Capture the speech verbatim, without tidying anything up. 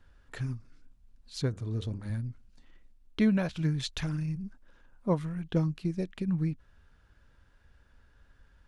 "Come," said the little man, "do not lose time over a donkey that can weep."